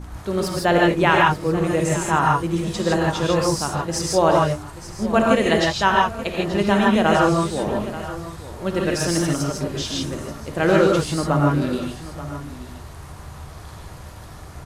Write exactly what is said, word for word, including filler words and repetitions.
Un ospedale pediatrico, l'università, l'edificio della Croce Rossa, le scuole, un quartiere della città è completamente raso al suolo. Molte persone sono state uccise e tra loro ci sono bambini.